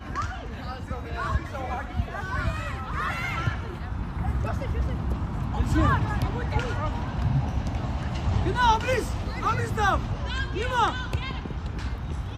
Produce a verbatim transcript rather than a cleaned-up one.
Genau, Abris! Abris da! Geh mal!